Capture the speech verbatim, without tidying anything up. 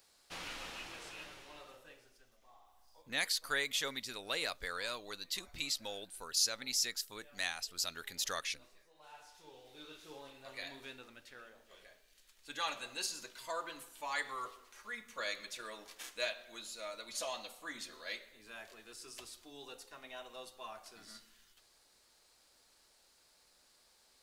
Next, Craig showed me to the layup area where the two-piece mold for a seventy-six foot mast was under construction. This is the last tool. We'll do the tooling and then okay. we'll move into the material. Okay. So Jonathan, this is the carbon fiber pre-preg material that was uh, that we saw in the freezer, right? Exactly. This is the spool that's coming out of those boxes. Mm-hmm.